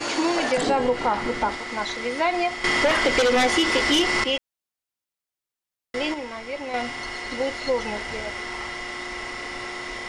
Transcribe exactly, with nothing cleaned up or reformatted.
Вручную, держа в руках вот так вот наше вязание, просто переносите и переносите. Наверное, будет сложно сделать.